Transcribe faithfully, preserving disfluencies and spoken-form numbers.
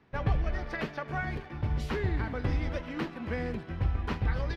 Now what would it take to break? I believe that you can bend.